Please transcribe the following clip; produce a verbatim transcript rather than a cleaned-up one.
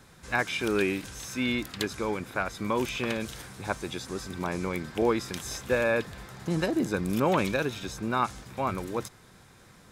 actually see this go in fast motion. You have to just listen to my annoying voice instead. Man, that is annoying. That is just not fun. What's